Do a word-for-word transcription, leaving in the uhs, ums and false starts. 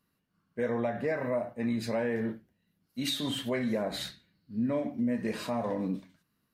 Pero la guerra en Israel y sus huellas no me dejaron